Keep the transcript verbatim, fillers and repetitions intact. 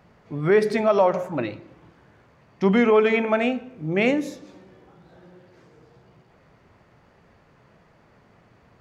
wasting a lot of money. To be rolling in money means